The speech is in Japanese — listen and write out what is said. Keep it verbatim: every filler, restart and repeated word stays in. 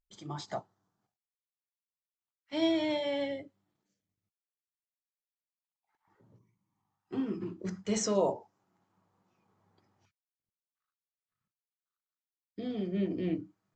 聞きました。へえ。うんうん、売ってそうんうんうん。